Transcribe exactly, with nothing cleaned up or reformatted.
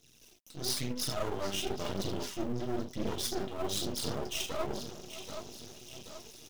Es gibt zahlreiche weitere Funde, die aus der großen Zeit stammen.